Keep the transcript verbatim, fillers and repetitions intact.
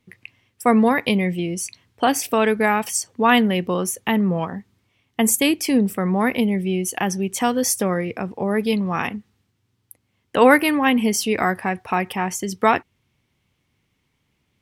for more interviews, plus photographs, wine labels, and more. And stay tuned for more interviews as we tell the story of Oregon wine. The Oregon Wine History Archive podcast is brought